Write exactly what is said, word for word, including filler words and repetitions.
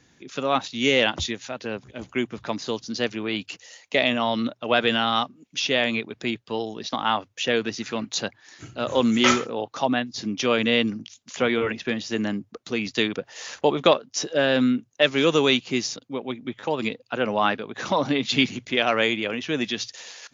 For the last year, actually, I've had a, a group of consultants every week getting on a webinar, sharing it with people. It's not our show, this. If you want to uh, unmute or comment and join in, throw your own experiences in, then please do. But what we've got um, every other week is what we, we're calling it, I don't know why, but we're calling it G D P R Radio. And it's really just